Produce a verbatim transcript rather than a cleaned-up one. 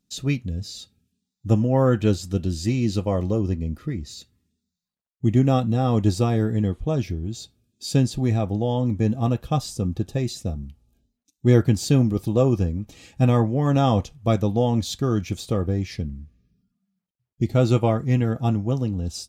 sweetness, the more does the disease of our loathing increase. We do not now desire inner pleasures, since we have long been unaccustomed to taste them. We are consumed with loathing, and are worn out by the long scourge of starvation. Because of our inner unwillingness